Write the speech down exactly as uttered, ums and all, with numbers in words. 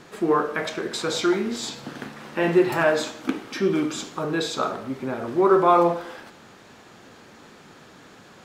for extra accessories, and it has two loops on this side. You can add a water bottle.